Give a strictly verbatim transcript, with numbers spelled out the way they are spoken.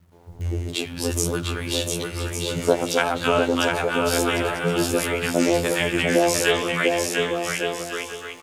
Choose its liberation. Tap God, let God slay the freedom, and they're there to celebrate, celebrate, celebrate.